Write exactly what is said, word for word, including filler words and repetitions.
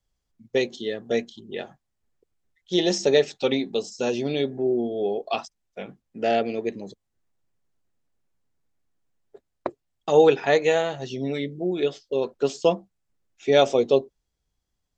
باكي باكي يعني. باكي لسه جاي في الطريق، بس جيمينو يبقوا احسن، فاهم؟ ده من وجهة نظري. اول حاجه هاجيمينو ايبو يا اسطى، القصه فيها فايتات